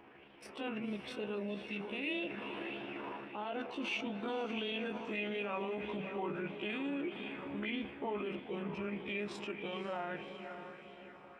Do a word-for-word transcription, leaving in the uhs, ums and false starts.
mixer மிக்சரை ஊற்றிட்டு அரைச்சி சுகர்லேருந்து தேவையான அளவுக்கு போட்டுட்டு மில்க் பவுடர் கொஞ்சம் டேஸ்ட்டுக்காக ஆட்